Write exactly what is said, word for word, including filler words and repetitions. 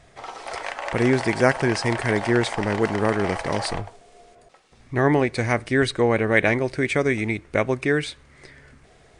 But I used exactly the same kind of gears for my wooden router lift also. Normally, to have gears go at a right angle to each other, you need bevel gears.